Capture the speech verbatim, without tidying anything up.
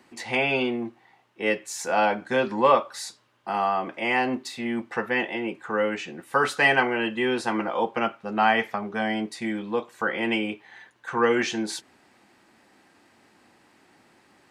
maintain its uh, good looks um, and to prevent any corrosion. First thing I'm going to do is I'm going to open up the knife. I'm going to look for any corrosion.